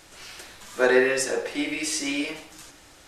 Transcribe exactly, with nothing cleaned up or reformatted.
but it is a P V C